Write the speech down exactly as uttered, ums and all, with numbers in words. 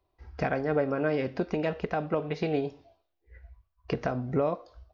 Caranya bagaimana? Yaitu tinggal kita blok di sini. Kita blok